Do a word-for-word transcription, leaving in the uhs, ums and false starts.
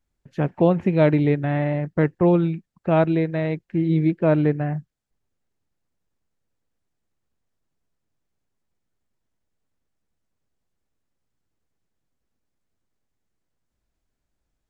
अच्छा, कौन सी गाड़ी लेना है? पेट्रोल कार लेना है कि ईवी कार लेना है?